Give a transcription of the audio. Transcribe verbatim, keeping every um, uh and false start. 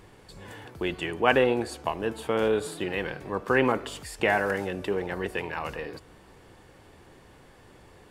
We do weddings, bar mitzvahs, you name it. We're pretty much scattering and doing everything nowadays.